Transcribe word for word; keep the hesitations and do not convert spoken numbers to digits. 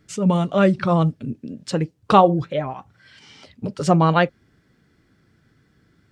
samaan aikaan se oli kauheaa, mutta samaan aikaan